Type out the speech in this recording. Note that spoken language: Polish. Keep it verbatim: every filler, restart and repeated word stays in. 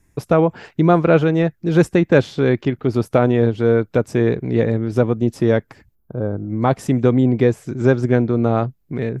zostało i mam wrażenie, że z tej też kilku zostanie, że tacy zawodnicy jak Maxim Dominguez ze względu na